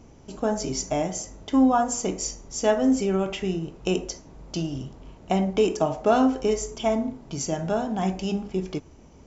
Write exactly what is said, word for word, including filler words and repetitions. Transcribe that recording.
Sequence is S two one six seven zero three eight D and date of birth is ten December nineteen fifty.